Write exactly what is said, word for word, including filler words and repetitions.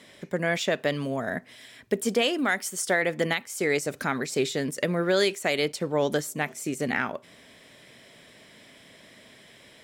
entrepreneurship, and more. But today marks the start of the next series of conversations, and we're really excited to roll this next season out.